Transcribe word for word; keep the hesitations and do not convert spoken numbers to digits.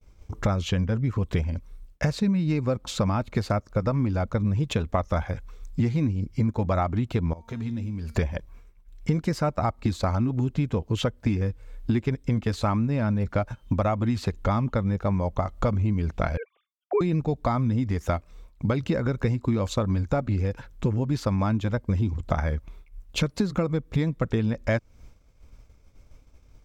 Transgender भी होते हैं। ऐसे में ये वर्ग समाज के साथ कदम मिलाकर नहीं चल पाता है। यही नहीं, इनको बराबरी के मौके भी नहीं मिलते हैं। इनके साथ आपकी सहानुभूति तो हो सकती है, लेकिन इनके सामने आने का, बराबरी से काम करने का मौका कम ही मिलता है। कोई इनको काम नहीं देता, बल्कि अगर कहीं कोई अवसर मिलता भी है तो वो भी सम्मानजनक नहीं होता है। छत्तीसगढ़ में प्रियंक पटेल ने